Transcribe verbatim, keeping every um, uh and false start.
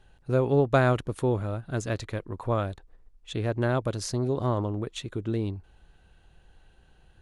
Though all bowed before her, as etiquette required, she had now but a single arm on which she could lean.